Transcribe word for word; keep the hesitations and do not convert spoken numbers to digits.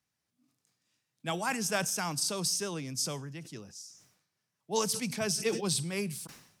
Now, why does that sound so silly and so ridiculous? Well, it's because it was made for